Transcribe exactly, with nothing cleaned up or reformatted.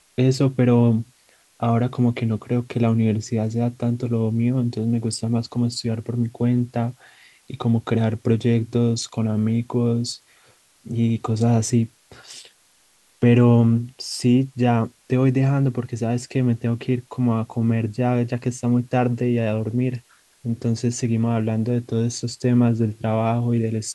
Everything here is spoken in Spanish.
eso, pero ahora como que no creo que la universidad sea tanto lo mío, entonces me gusta más como estudiar por mi cuenta y como crear proyectos con amigos y cosas así. Pero mm, sí, ya te voy dejando porque sabes que me tengo que ir como a comer ya, ya que está muy tarde y a dormir. Entonces seguimos hablando de todos estos temas del trabajo y del